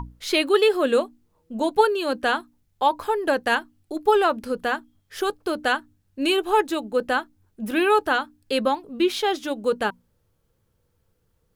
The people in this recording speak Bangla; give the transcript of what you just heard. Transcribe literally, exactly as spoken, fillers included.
সেগুলি হল গোপনীয়তা, অখণ্ডতা, উপলব্ধতা, সত্যতা, নির্ভরযোগ্যতা, দৃঢ়তা এবং বিশ্বাসযোগ্যতা।